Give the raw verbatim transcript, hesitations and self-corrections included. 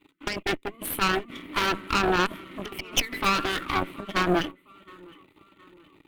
appointed the son of Allah, the future father of Muhammad.